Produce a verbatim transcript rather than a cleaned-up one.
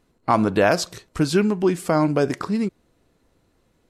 On the desk, presumably found by the cleaning